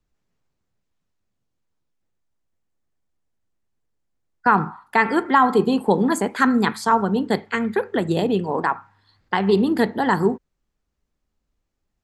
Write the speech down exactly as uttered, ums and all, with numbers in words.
Không, càng ướp lâu thì vi khuẩn nó sẽ thâm nhập sâu vào miếng thịt, ăn rất là dễ bị ngộ độc. Tại vì miếng thịt đó là hữu